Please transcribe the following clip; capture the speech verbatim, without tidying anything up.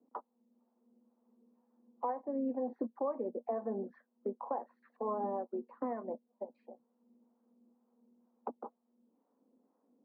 Arthur even supported Evans' request for a retirement pension.